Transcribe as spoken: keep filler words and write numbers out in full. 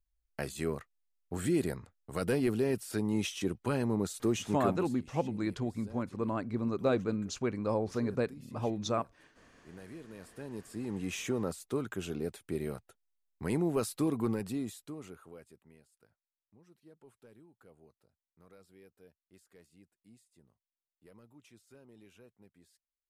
озер. Уверен, вода является неисчерпаемым источником. Fine, that'll be probably a talking point for the night, given that they've been sweating the whole thing, if that holds up. И, наверное, останется им еще на столько же лет вперед. Моему восторгу, надеюсь, тоже хватит места. Может, я повторю кого-то, но разве это исказит истину? Я могу часами лежать на песке.